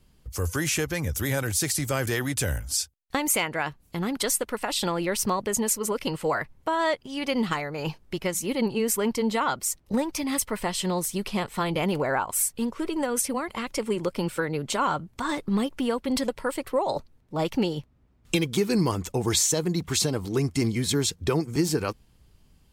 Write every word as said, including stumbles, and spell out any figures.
for free shipping and three sixty-five day returns. I'm Sandra, and I'm just the professional your small business was looking for. But you didn't hire me because you didn't use LinkedIn Jobs. LinkedIn has professionals you can't find anywhere else, including those who aren't actively looking for a new job, but might be open to the perfect role, like me. In a given month, over seventy percent of LinkedIn users don't visit a...